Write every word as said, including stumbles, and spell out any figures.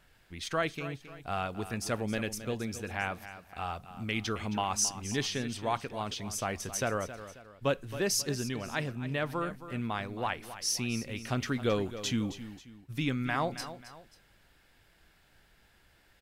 be striking. Uh, within several minutes, buildings that have uh, major Hamas munitions, rocket launching sites, et cetera. But this is a new one. I have never in my life seen a country go to the amount